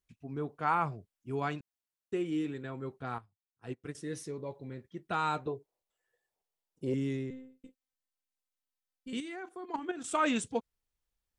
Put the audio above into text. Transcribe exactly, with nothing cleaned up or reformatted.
Tipo, o meu carro, eu ainda tenho ele, né? O meu carro. Aí precisa ser o documento quitado. E, e foi mais ou menos só isso. Porque